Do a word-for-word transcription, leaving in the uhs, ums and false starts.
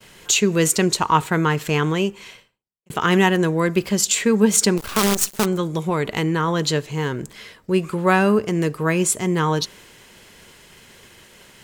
true wisdom to offer my family if I'm not in the Word, because true wisdom comes from the Lord and knowledge of Him. We grow in the grace and knowledge